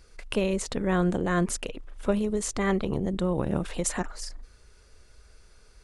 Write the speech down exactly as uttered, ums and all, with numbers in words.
gazed around the landscape, for he was standing in the doorway of his house.